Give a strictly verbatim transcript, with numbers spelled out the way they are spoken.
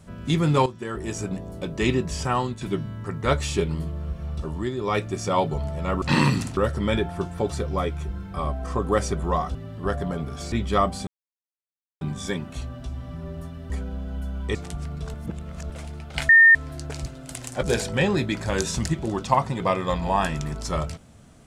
Even though there is an, a dated sound to the production, I really like this album, and I re recommend it for folks that like uh, progressive rock. I recommend this. Steve Jobson and Zinc. It I have this mainly because some people were talking about it online. It's uh,